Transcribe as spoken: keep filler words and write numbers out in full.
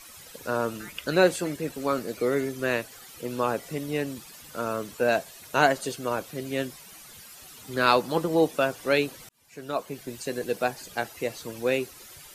Um, I know some people won't agree with me in my opinion, um, but that's just my opinion. Now, Modern Warfare three should not be considered the best F P S on Wii.